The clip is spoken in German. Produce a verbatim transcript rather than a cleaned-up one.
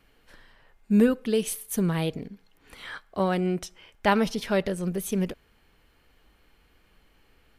möglichst zu meiden. Und da möchte ich heute so ein bisschen mit